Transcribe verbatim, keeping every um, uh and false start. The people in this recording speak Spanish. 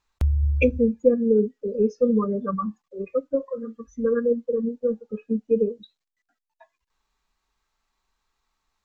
Esencialmente es un modelo más poderoso con aproximadamente la misma superficie de uso.